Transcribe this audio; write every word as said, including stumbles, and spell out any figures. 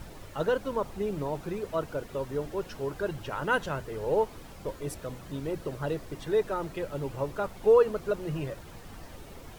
अगर तुम अपनी नौकरी और कर्तव्यों को छोड़कर जाना चाहते हो, तो इस कंपनी में तुम्हारे पिछले काम के अनुभव का कोई मतलब नहीं है।